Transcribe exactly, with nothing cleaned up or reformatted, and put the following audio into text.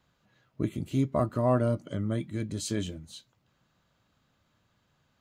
we can keep our guard up and make good decisions.